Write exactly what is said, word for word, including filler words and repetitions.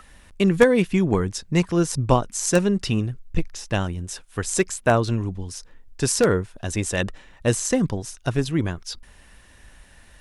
In very few words, Nicholas bought seventeen picked stallions for six thousand rubles to serve, as he said, as samples of his remounts.